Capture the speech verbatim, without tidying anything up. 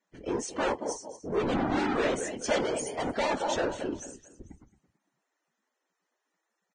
In sports, winning numerous tennis and golf trophies.